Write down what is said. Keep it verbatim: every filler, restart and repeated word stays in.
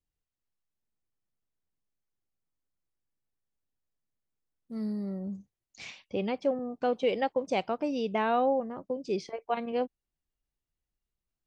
Ừm, thì nói chung câu chuyện nó cũng chả có cái gì đâu, nó cũng chỉ xoay quanh cái